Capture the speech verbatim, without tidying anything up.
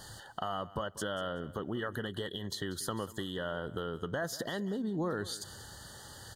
Uh, but uh, but we are going to get into some of the, uh, the the best and maybe worst